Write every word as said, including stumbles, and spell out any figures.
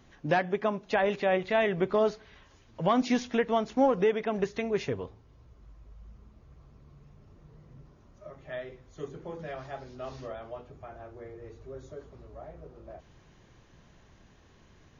that become child, child, child, because once you split once more, they become distinguishable. Okay, so suppose now I have a number, I want to find out where it is. Do I search from the right or the left?